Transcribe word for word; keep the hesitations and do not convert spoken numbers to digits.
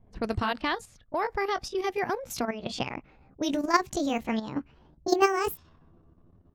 for the podcast, or perhaps you have your own story to share. We'd love to hear from you. Email us